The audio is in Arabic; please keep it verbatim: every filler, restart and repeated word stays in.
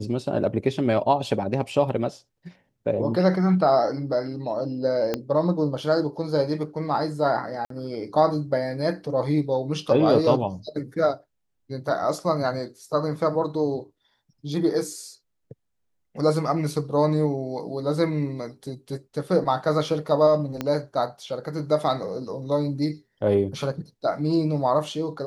مثلا الابلكيشن ما يقعش بعدها بشهر مثلا. هو فاهمني؟ كده كده انت الب- الم- ال- البرامج والمشاريع اللي بتكون زي دي بتكون عايزة يعني قاعدة بيانات رهيبة ومش ايوه طبيعية، طبعا. وتستخدم فيها انت اصلا يعني تستخدم فيها برضو جي بي اس، ولازم امن سيبراني و- ولازم ت- تتفق مع كذا شركة بقى من اللي هي بتاعت شركات الدفع ال- الاونلاين دي، ايوه. شركات التأمين ومعرفش ايه